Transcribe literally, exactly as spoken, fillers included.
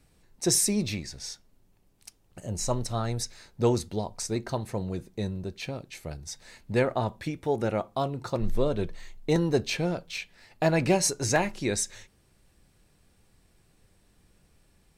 to see Jesus. And sometimes those blocks, they come from within the church, friends. There are people that are unconverted in the church. And I guess Zacchaeus,